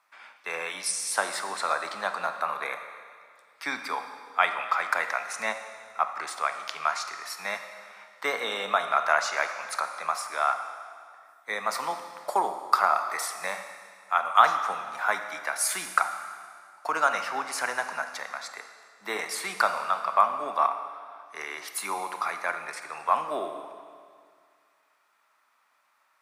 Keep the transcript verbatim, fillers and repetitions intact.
で一切操作ができなくなったので、急遽 iPhone 買い替えたんですね。 Apple ストアに行きましてですね。で、えーまあ、今新しい iPhone 使ってますが、えーまあ、その頃からですね、あの iPhone に入っていた Suica、 これがね表示されなくなっちゃいまして、で Suica のなんか番号が、えー、必要と書いてあるんですけども、番号を